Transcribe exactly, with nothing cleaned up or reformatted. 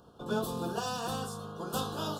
built to last. When love comes